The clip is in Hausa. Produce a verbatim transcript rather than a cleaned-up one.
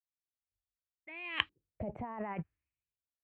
ɗaya ka tara